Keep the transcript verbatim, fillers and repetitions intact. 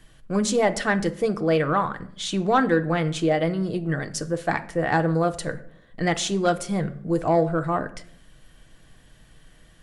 When she had time to think later on, she wondered when she had any ignorance of the fact that Adam loved her, and that she loved him with all her heart.